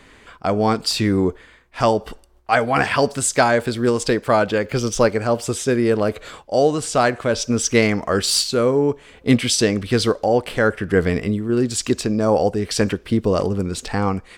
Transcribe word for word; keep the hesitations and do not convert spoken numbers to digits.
I want to help I want to help this guy with his real estate project because it's like it helps the city, and like all the side quests in this game are so interesting because they're all character driven and you really just get to know all the eccentric people that live in this town.